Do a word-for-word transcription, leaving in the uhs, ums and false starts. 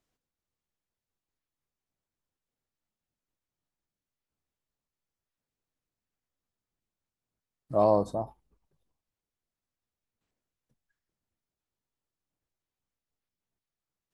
اه صح.